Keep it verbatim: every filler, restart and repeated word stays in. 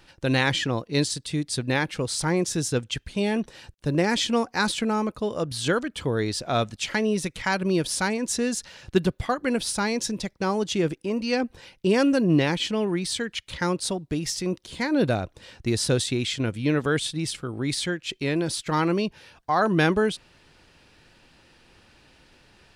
the National Institutes of Natural Sciences of Japan, the National Astronomical Observatories of the Chinese Academy of Sciences, the Department of Science and Technology of India, and the National Research Council based in Canada. The Association of Universities for Research in Astronomy are members.